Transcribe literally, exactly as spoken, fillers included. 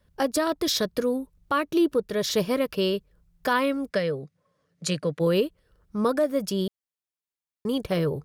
अजातशत्रु पाटलिपुत्र शहर खे क़ाइमु कयो, जेको पोइ मगध जी राॼधानी ठहियो।